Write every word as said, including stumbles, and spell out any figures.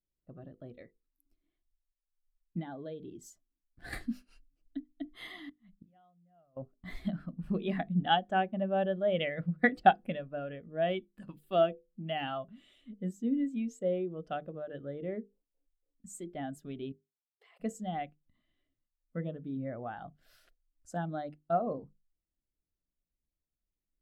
about it later. Now, ladies, y'all know we are not talking about it later. We're talking about it right the fuck now. As soon as you say we'll talk about it later, sit down, sweetie. Pack a snack. We're going to be here a while. So I'm like, oh,